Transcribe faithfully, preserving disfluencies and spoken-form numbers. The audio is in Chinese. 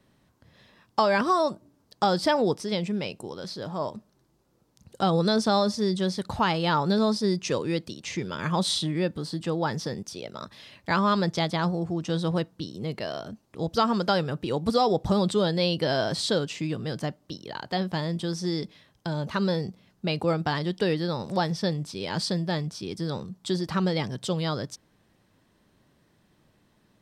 哦，然后呃，像我之前去美国的时候，呃，我那时候是就是快要那时候是九月底去嘛，然后十月不是就万圣节嘛，然后他们家家户户就是会比那个，我不知道他们到底有没有比，我不知道我朋友住的那个社区有没有在比啦，但反正就是呃，他们美国人本来就对于这种万圣节啊、圣诞节这种，就是他们两个重要的